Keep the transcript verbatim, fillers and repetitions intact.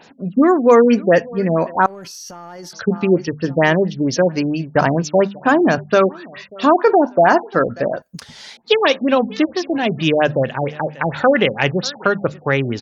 You're worried that, you know, our size could be a disadvantage vis-a-vis giants like China. So talk about that for a bit. Yeah, you know, this is an idea that I, I, I heard it. I just heard the phrase